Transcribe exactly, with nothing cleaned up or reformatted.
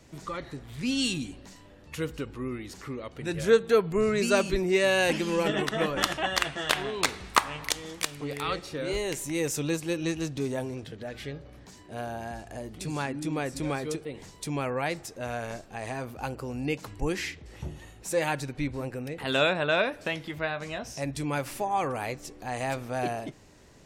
We've got the Drifter Breweries crew up in the here. The Drifter Breweries the. up in here. Give a round of applause. Thank you. We're out here. Yes, yes. So let's let, let's do a young introduction. Uh, uh, to my to my to my to, to my right, uh, I have Uncle Nick Bush. Say hi to the people, Uncle Nick. Hello, hello. Thank you for having us. And to my far right, I have uh,